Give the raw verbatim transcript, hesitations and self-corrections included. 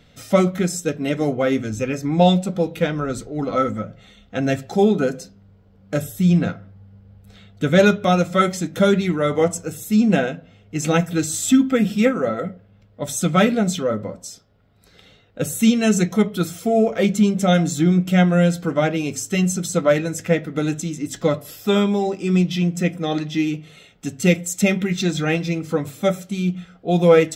focus that never wavers, that has multiple cameras all over. And they've called it Athena. Developed by the folks at Cody Robots, Athena is like the superhero of surveillance robots. Athena is equipped with four eighteen times zoom cameras, providing extensive surveillance capabilities. It's got thermal imaging technology, detects temperatures ranging from fifty all the way to